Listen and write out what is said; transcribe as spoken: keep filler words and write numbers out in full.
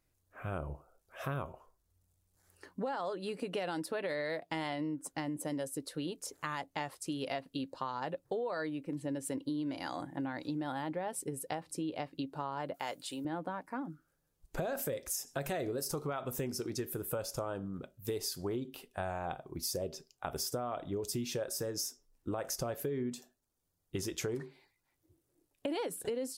How? How? Well, you could get on Twitter and and send us a tweet at F T F E pod, or you can send us an email, and our email address is F T F E pod at gmail dot com. Perfect. Okay, well, let's talk about the things that we did for the first time this week. Uh, we said at the start, your T-shirt says, likes Thai food. Is it true? It is. It is